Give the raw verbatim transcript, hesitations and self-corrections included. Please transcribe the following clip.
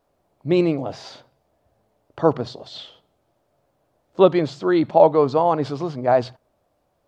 meaningless, purposeless. Philippians three, Paul goes on, he says, listen guys,